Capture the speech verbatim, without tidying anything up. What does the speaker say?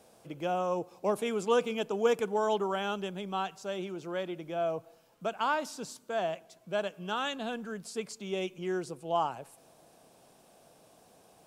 to go. Or if he was looking at the wicked world around him, he might say he was ready to go. But I suspect that at nine hundred sixty-eight years of life,